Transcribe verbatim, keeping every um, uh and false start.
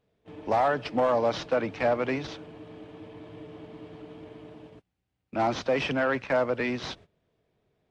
Large, more or less steady cavities, non-stationary cavities,